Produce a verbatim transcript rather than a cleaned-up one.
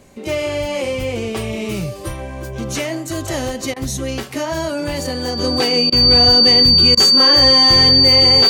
Yeah, your gentle touch and sweet caress. I love the way you rub and kiss my neck.